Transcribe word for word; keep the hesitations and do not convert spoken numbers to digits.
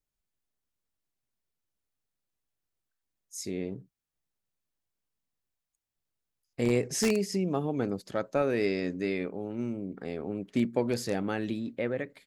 Sí. Eh, sí, sí, más o menos. Trata de, de un, eh, un tipo que se llama Lee Everett.